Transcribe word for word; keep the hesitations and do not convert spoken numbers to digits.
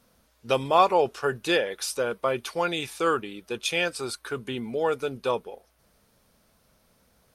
The model predicts that by twenty thirty the chances could be more than double.